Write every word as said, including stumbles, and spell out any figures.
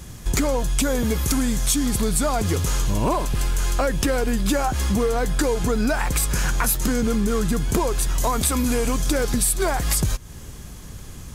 Cocaine and three cheese lasagna. Uh-huh. I got a yacht where I go relax. I spend a million bucks on some little Debbie snacks.